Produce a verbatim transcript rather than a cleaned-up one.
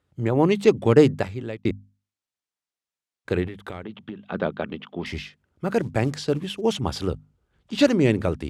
مےٚ ووٚنُے ژےٚ گۄڑے دہہِ لٹہِ کریڈٹ کارڈٕچ بل ادا کرنٕچ کوٗشش، مگر بینک سروسہِ اوس مسلہٕ۔ یہ چھنہٕ میٲنۍ غلطی!